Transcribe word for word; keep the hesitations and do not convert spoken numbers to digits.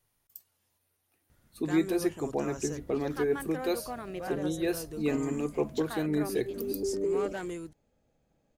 Su dieta se compone principalmente de frutas, semillas y en menor proporción de insectos.